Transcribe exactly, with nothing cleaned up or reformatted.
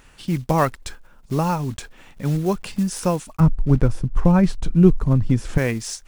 He barked loud and woke himself up with a surprised look on his face.